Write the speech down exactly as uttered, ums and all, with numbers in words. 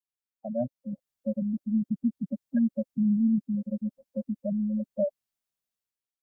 Adesso sarebbe finito tutto per sempre a quei minuti avrebbe portato i cani nelle feste.